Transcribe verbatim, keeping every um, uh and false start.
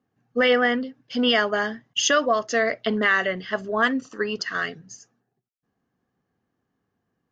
Leyland, Piniella, Showalter and Madden have won three times.